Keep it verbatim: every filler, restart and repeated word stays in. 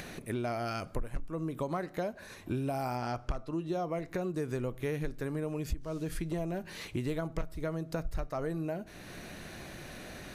En la, por ejemplo, en mi comarca, las patrullas abarcan desde lo que es el término municipal de Fiñana y llegan prácticamente hasta Taberna.